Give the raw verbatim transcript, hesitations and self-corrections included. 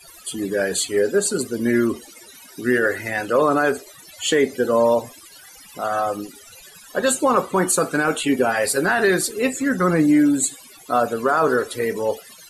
to you guys here. This is the new rear handle, and I've shaped it all. Um, I just want to point something out to you guys, and that is if you're going to use uh, the router table,